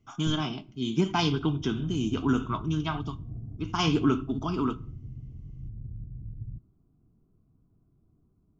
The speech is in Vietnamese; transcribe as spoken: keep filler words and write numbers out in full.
như thế này ấy, thì viết tay với công chứng thì hiệu lực nó cũng như nhau thôi. Viết tay hiệu lực cũng có hiệu lực.